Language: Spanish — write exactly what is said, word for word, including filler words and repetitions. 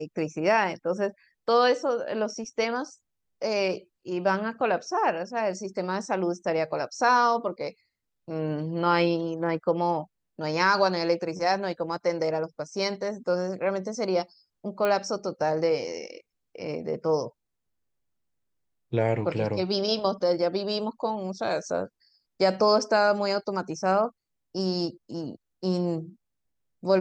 electricidad. Entonces, todo eso, los sistemas eh, iban a colapsar. O sea, el sistema de salud estaría colapsado porque mm, no hay, no hay cómo, no hay agua, no hay electricidad, no hay cómo atender a los pacientes. Entonces, realmente sería un colapso total de, de, de todo. Claro, Porque es que claro. vivimos, ya ya vivimos con, o sea, o sea, ya todo está muy automatizado y, y, y